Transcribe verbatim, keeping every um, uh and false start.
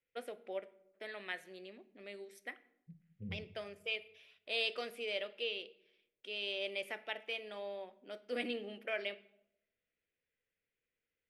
lo soporto en lo más mínimo, no me gusta. Entonces, eh, considero que, que en esa parte no, no tuve ningún problema